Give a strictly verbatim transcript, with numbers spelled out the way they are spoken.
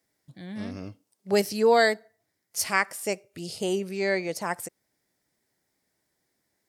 Mm-hmm. Mm-hmm. With your toxic behavior, your toxic